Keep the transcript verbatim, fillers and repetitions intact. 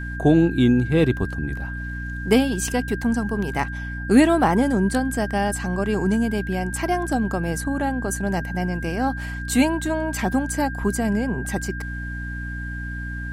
공인혜 리포터입니다. 네, 이 시각 교통정보입니다. 의외로 많은 운전자가 장거리 운행에 대비한 차량 점검에 소홀한 것으로 나타나는데요. 주행 중 자동차 고장은 자칫